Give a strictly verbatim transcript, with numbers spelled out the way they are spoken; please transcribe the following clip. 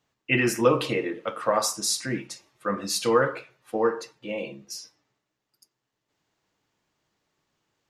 It is located across the street from historic Fort Gaines.